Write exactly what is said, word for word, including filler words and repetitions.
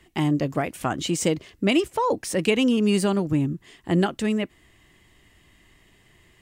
and uh, great fun. She said, many folks are getting emus on a whim and not doing their